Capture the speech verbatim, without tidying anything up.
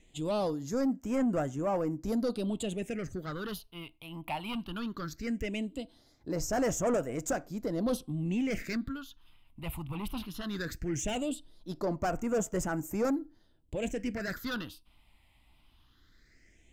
Joao, yo entiendo a Joao, entiendo que muchas veces los jugadores eh, en caliente, ¿no? Inconscientemente les sale solo. De hecho, aquí tenemos mil ejemplos de futbolistas que se han ido expulsados y con partidos de sanción por este tipo de acciones.